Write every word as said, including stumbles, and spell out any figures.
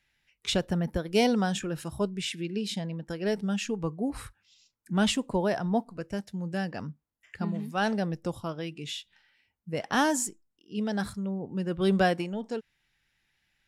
כשאתה מתרגל משהו, לפחות בשבילי, שאני מתרגלת משהו בגוף, משהו קורה עמוק בתת מודע גם. כמובן גם בתוך הרגש. ואז אם אנחנו מדברים בעדינות על